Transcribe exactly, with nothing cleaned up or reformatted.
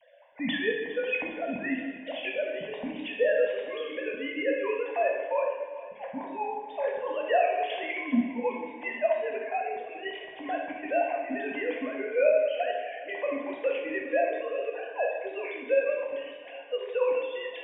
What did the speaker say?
Die schwedische Schrift an sich, das steht eigentlich nicht schwer, das ist nur die Melodie, die Herr Josef einfeucht. Nur so als auch ein Jahr geschrieben und die ist ja auch sehr bekannt und ich, die meisten Kinder haben die Melodie auch schon mal gehört, wahrscheinlich wie von einem Fußballspiel im Fernsehen oder so, als gesungen selber noch nicht. Das ist der Unterschied.